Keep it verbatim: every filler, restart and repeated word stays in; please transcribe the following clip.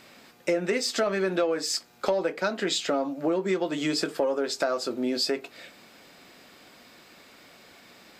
And this strum, even though it's called a country strum, we'll be able to use it for other styles of music.